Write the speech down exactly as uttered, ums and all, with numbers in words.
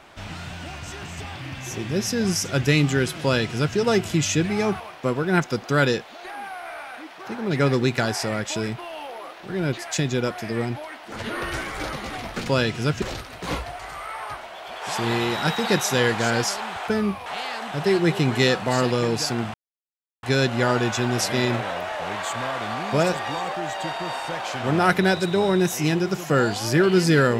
See, this is a dangerous play because I feel like he should be open, but we're going to have to thread it. I think I'm going to go the weak I S O, actually. We're going to change it up to the run play because I feel... See, I think it's there, guys. I think we can get Barlow some good yardage in this game. But we're knocking at the door, and it's the end of the first. Zero to zero.